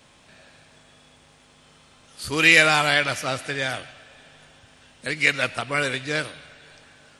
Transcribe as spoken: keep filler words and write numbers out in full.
சூரியநாராயண சாஸ்திரியார் என்கின்ற தமிழறிஞர்